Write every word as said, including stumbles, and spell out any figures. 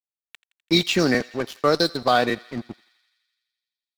Each unit was further divided into